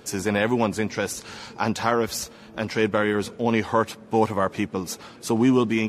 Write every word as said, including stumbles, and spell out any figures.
This is in everyone's interests, and tariffs and trade barriers only hurt both of our peoples. So we will be